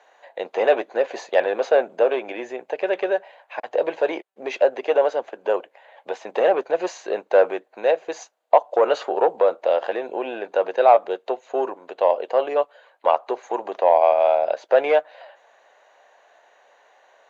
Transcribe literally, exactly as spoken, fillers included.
أنت هنا بتنافس، يعني مثلًا الدوري الإنجليزي أنت كده، كده هتقابل فريق مش قد كده مثلًا في الدوري، بس أنت هنا بتنافس أنت بتنافس أقوى ناس في أوروبا، أنت خلّينا نقول أنت بتلعب الtop four بتوع إيطاليا مع الtop four بتوع إسبانيا.